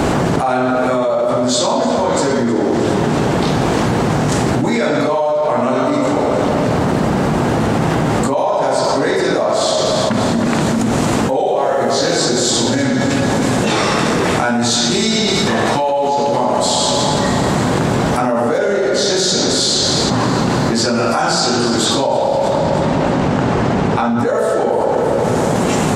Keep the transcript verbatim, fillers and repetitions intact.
And uh, from the psalmist's point of view, we and God are not equal. God has created us, owe our existence to Him, and it's He who calls upon us. And our very existence is an answer to His call. And therefore,